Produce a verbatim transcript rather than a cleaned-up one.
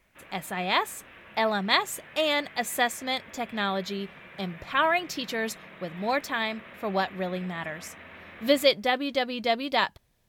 S I S, L M S, and assessment technology, empowering teachers with more time for what really matters. Visit w w w dot